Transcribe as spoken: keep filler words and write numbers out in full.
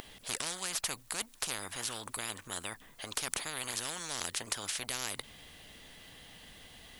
He always took good care of his old grandmother and kept her in his own lodge until she died.